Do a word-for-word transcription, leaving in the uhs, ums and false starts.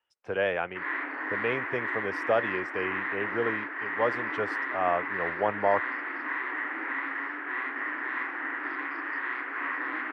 today. I mean, the main thing from this study is they they really it wasn't just uh, you know one mark